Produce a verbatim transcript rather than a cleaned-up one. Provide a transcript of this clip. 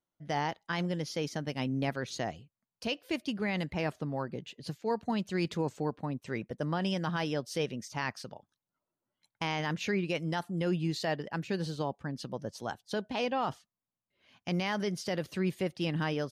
that, I'm going to say something I never say. Take fifty grand and pay off the mortgage. It's a four point three to a four point three, but the money in the high yield savings taxable. And I'm sure you get nothing, no use out of it. I'm sure this is all principal that's left. So pay it off. And now that instead of three fifty in high yield